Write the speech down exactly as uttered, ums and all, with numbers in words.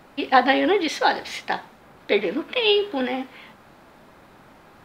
E a Dayana disse, olha, você está perdendo tempo, né?